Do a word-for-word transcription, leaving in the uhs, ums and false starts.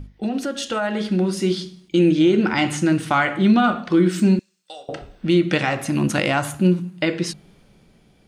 Umsatzsteuerlich muss ich in jedem einzelnen Fall immer prüfen, ob, wie bereits in unserer ersten Episode